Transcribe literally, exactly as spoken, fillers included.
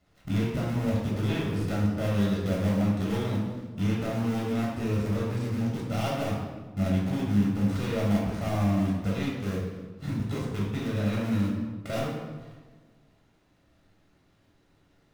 יהיה איתנו ארצות-הברית, וסגן שר לשעבר בנק אלון, יהיה איתנו מעט חבר הכנסת משה סעדה, מהליכוד, מתומכי המהפכה המשטרית, בתוך פרטי לרעיון קל.